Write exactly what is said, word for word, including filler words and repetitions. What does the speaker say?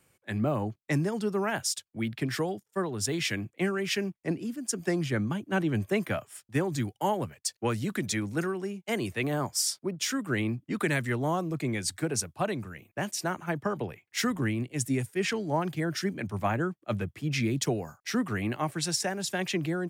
and mow, and they'll do the rest. Weed control, fertilization, aeration, and even some things you might not even think of. They'll do all of it, while you can do literally anything else. With TruGreen, you can have your lawn looking as good as a putting green. That's not hyperbole. TruGreen is the official lawn care treatment provider of the P G A Tour. TruGreen offers a satisfaction guarantee